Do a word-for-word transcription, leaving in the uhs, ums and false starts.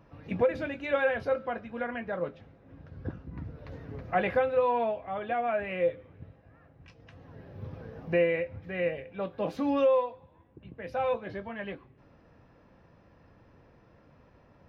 Y por eso le quiero agradecer particularmente a Rocha. Alejandro hablaba de, de, de lo tosudo y pesado que se pone Alejo.